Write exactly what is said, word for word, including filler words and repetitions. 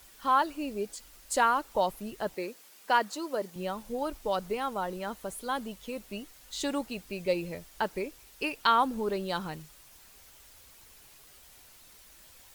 ਹਾਲ ਹੀ ਵਿੱਚ ਚਾਹ, ਕੌਫੀ ਅਤੇ ਕਾਜੂ ਵਰਗੀਆਂ ਹੋਰ ਪੌਦਿਆਂ ਵਾਲੀਆਂ ਫ਼ਸਲਾਂ ਦੀ ਖੇਤੀ ਸ਼ੁਰੂ ਕੀਤੀ ਗਈ ਹੈ ਅਤੇ ਇਹ ਆਮ ਹੋ ਰਹੀਆਂ ਹਨ।